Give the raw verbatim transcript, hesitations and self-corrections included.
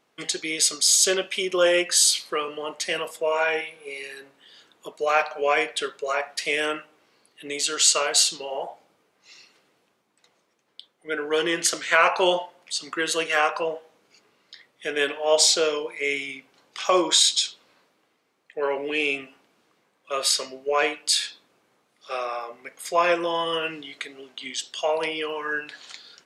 to be some centipede legs from Montana Fly in a black white or black tan, and these are size small. We're going to run in some hackle, some grizzly hackle, and then also a post or a wing of some white uh, McFly lawn. You can use poly yarn.